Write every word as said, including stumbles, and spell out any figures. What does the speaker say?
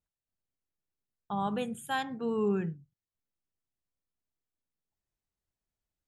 อ๋อเบนซันบูน